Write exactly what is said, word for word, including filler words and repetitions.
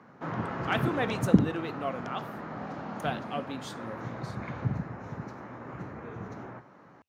I feel maybe it's a little bit not enough, but I'd be interested in reviews.